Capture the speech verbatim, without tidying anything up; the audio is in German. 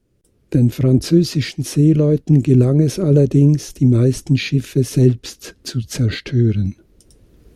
Den französischen Seeleuten gelang es allerdings, die meisten Schiffe selbst zu zerstören.